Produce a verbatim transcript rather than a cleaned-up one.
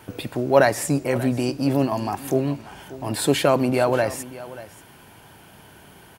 People, what I see every day, even on my phone, on social media, what I see.